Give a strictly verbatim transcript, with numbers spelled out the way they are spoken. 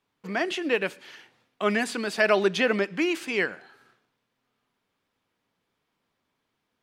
mentioned it if Onesimus had a legitimate beef here.